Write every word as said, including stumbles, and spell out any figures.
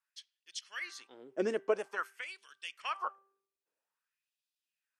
It's crazy. Mm-hmm. And then, if, but if they're favored, they cover.